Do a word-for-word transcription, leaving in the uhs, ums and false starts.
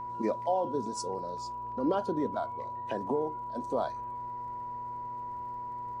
where all business owners, no matter their background, can grow and thrive.